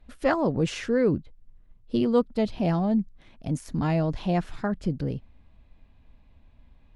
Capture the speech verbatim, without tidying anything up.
The fellow was shrewd. He looked at Helen and smiled half-heartedly.